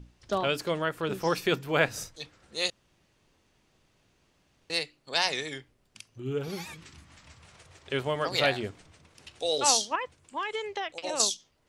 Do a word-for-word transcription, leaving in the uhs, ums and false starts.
Stop. I was going right for the force field west. Yeah. Yeah. Wow. There's one right oh, beside yeah. you. Balls. Oh, what? Why didn't that kill?